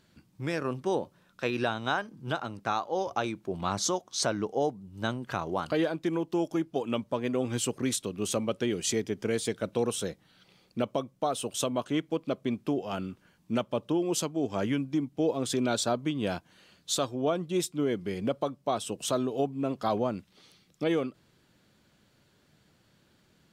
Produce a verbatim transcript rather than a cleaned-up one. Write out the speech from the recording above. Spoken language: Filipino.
Meron po. Kailangan na ang tao ay pumasok sa loob ng kawan. Kaya ang tinutukoy po ng Panginoong Hesukristo do sa Mateo seven thirteen fourteen na pagpasok sa makipot na pintuan na patungo sa buhay, yun din po ang sinasabi niya sa Juan nineteen na pagpasok sa loob ng kawan. Ngayon,